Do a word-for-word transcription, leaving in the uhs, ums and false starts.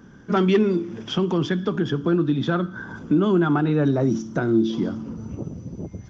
También son conceptos que se pueden utilizar no de una manera en la distancia,